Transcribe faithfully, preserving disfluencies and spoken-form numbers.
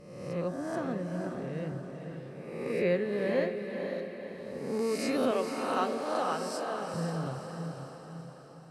확장하는 생각을 예를 들면 뭐 지금처럼 안 확장 안 했어요.